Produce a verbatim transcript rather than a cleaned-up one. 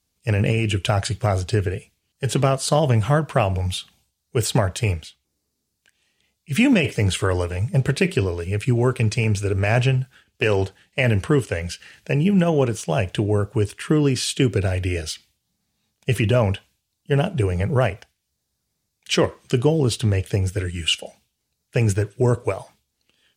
in an age of toxic positivity. It's about solving hard problems with smart teams. If you make things for a living, and particularly if you work in teams that imagine, build, and improve things, then you know what it's like to work with truly stupid ideas. If you don't, you're not doing it right. Sure, the goal is to make things that are useful, things that work well.